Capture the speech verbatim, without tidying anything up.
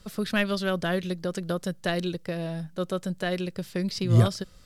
volgens mij was wel duidelijk dat ik dat een tijdelijke, dat dat een tijdelijke functie was. Ja.